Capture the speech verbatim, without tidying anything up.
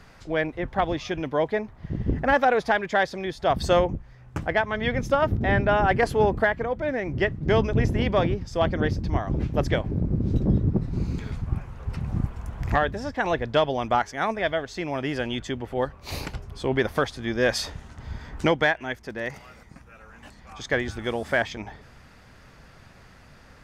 when it probably shouldn't have broken. And I thought it was time to try some new stuff. So I got my Mugen stuff, and uh, I guess we'll crack it open and get building at least the e-buggy so I can race it tomorrow. Let's go. All right, this is kind of like a double unboxing. I don't think I've ever seen one of these on YouTube before, so we'll be the first to do this. No bat knife today. Just got to use the good old-fashioned